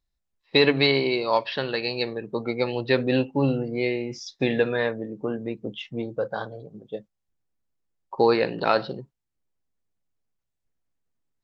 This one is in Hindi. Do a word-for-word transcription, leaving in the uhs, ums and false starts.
फिर भी ऑप्शन लगेंगे मेरे को, क्योंकि मुझे बिल्कुल ये इस फील्ड में बिल्कुल भी कुछ भी पता नहीं है मुझे। कोई अंदाज नहीं।